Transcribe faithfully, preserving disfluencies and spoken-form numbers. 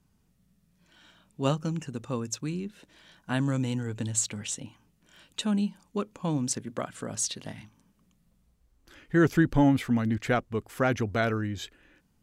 Welcome to The Poet's Weave. I'm Romaine Rubinis-Dorsey. Tony, what poems have you brought for us today? Here are three poems from my new chapbook, Fragile Batteries.